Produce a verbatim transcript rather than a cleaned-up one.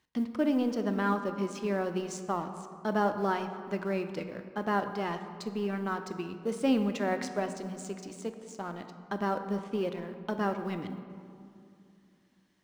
and putting into the mouth of his hero these thoughts, about life, the gravedigger, about death, to be or not to be, the same which are expressed in his sixty-sixth sonnet, about the theatre, about women.